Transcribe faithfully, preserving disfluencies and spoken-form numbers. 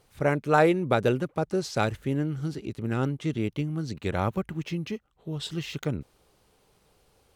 Front line بدلنہٕ پتہٕ صارفینن ہنٛز اطمینان چہِ ریٹنگہِ منٛز گراوٹ وٕچھن چھ حوصلہ شِکن۔